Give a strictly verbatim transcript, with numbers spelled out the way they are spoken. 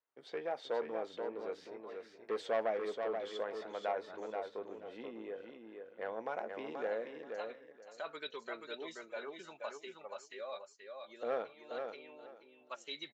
Você já sobe umas dunas assim, o pessoal vai ver o pôr do sol em cima das dunas todo dia. É uma maravilha, é. Sabe, sabe por que eu tô perguntando isso, cara? Eu fiz um passeio pra Maceió, e lá tem um passeio de